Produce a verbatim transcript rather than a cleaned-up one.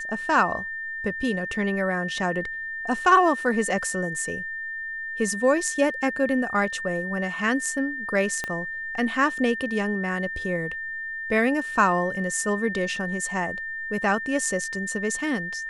"A foul!" Peppino, turning around, shouted, "A foul for His Excellency!" His voice yet echoed in the archway when a handsome, graceful, and half-naked young man appeared, bearing a fowl in a silver dish on his head, without the assistance of his hands.